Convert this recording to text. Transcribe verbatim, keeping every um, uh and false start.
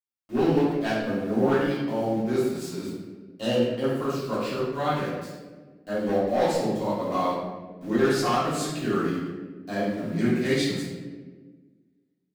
We'll look at minority-owned businesses and infrastructure projects. And we'll also talk about where cybersecurity and communications